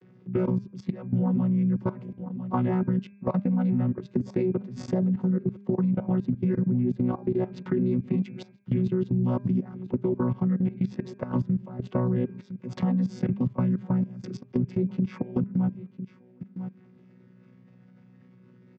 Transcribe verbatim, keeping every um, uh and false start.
Bills, so you have more money in your pocket. More money. On average, Rocket Money members can save up to seven hundred forty dollars a year when using all the app's premium features. Users love the app with over one hundred eighty-six thousand five-star ratings. It's time to simplify your finances and take control of your money.